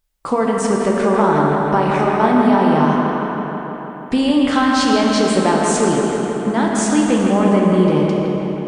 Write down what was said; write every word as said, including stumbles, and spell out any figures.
Accordance with the Quran, by Harun Yahya. Being conscientious about sleep, not sleeping more than needed.